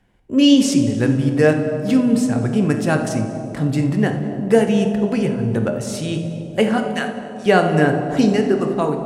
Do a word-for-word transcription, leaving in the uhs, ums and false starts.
ꯃꯤꯁꯤꯡꯅ ꯂꯝꯕꯤꯗ ꯌꯨꯝ ꯁꯥꯕꯒꯤ ꯃꯆꯥꯛꯁꯤꯡ ꯊꯝꯖꯤꯟꯗꯨꯅ ꯒꯥꯔꯤ ꯊꯧꯕ ꯌꯥꯍꯟꯗꯕ ꯑꯁꯤ ꯑꯩꯍꯥꯛꯅ ꯌꯥꯝꯅ ꯍꯩꯅꯗꯕ ꯐꯥꯎꯏ ꯫